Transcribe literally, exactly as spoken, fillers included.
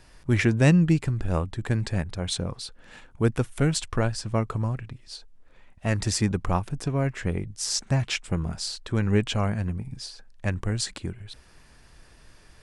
We should then be compelled to content ourselves with the first price of our commodities, and to see the profits of our trade snatched from us to enrich our enemies and persecutors.